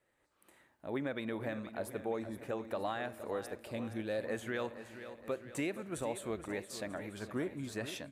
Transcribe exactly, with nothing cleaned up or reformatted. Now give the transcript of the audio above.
Uh, we maybe know him as the boy who killed Goliath or as the king who led Israel, but David was also a great singer. He was a great musician.